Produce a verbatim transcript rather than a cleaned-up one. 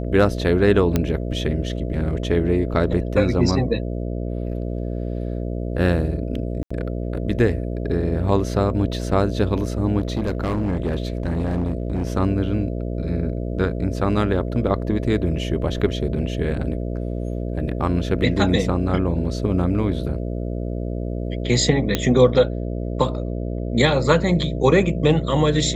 biraz çevreyle olunacak bir şeymiş gibi. Yani o çevreyi kaybettiğin Tabii zaman e, bir de e, halı saha maçı sadece halı saha maçıyla kalmıyor gerçekten. Yani insanların e, da insanlarla yaptığın bir aktiviteye dönüşüyor. Başka bir şeye dönüşüyor yani. Hani anlaşabildiğin e, insanlarla olması önemli o yüzden. Kesinlikle. Çünkü orada ya zaten oraya gitmenin amacı